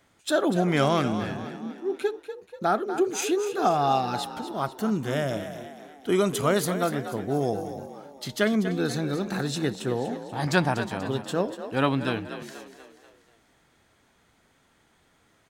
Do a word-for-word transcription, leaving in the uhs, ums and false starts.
숫자로 보면 이렇게 나름 좀 쉰다 싶을 것 같은데 또 이건 저의 생각일 거고 직장인분들의 생각은 다르시겠죠? 완전 다르죠. 그렇죠? 여러분들